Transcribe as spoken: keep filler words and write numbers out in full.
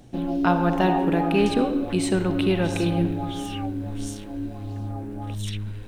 aguardar por aquello y solo quiero aquello.